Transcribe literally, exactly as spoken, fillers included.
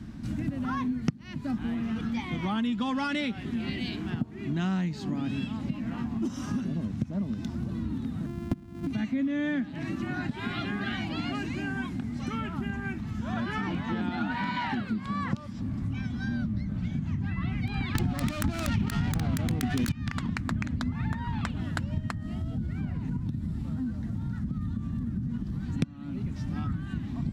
Good, Ronnie. Go, Ronnie. Nice, Ronnie. Settle it, settle it. Back in there. Good job.